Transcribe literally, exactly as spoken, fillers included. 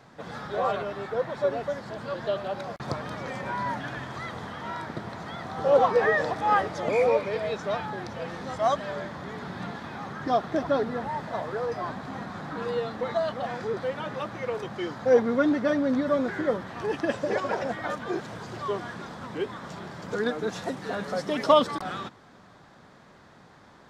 Oh, maybe it's not pretty. Some? Go, go, go, Liam. Oh, really? Liam. I'd love to get on the field. Hey, we win the game when you're on the field. Good. Stay close to